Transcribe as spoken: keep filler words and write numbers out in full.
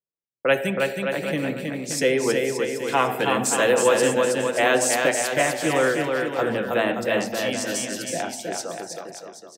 But I think, but I, think I, can, I can say with, with confidence that it wasn't, wasn't as spectacular of an event as Jesus' baptism.